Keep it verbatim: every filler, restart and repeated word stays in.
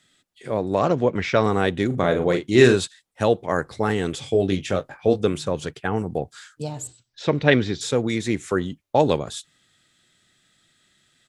A lot of what Michelle and I do, by the way, is help our clients hold each other, hold themselves accountable. Yes. Sometimes it's so easy for all of us